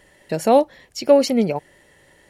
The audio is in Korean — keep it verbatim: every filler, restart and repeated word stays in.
찍어오시는 영